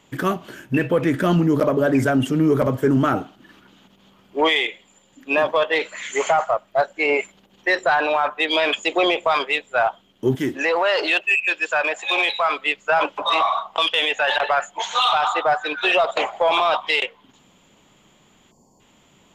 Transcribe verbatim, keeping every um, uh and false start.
quand n'importe quand moun yo capable regarder des armes sur nous, yo capable faire nous mal. Oui, n'importe yo capable parce que c'est ça nous a vu même c'est première fois me vivre ça. OK. Les ouais, yo toujours dis ça mais c'est première fois me vivre ça, me dit on fait message à passer passer parce que toujours se commenter.